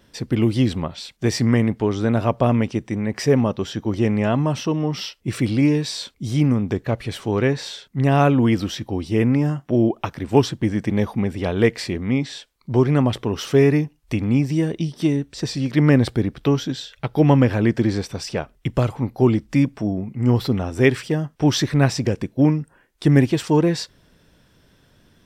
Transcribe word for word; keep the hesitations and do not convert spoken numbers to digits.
της επιλογής μας. Δεν σημαίνει πως δεν αγαπάμε και την εξαίματος οικογένειά μας, όμως οι φιλίες γίνονται κάποιες φορές μια άλλου είδους οικογένεια που ακριβώς επειδή την έχουμε διαλέξει εμείς μπορεί να μας προσφέρει την ίδια ή και σε συγκεκριμένες περιπτώσεις ακόμα μεγαλύτερη ζεστασιά. Υπάρχουν κολλητοί που νιώθουν αδέρφια, που συχνά συγκατοικούν και μερικές φορές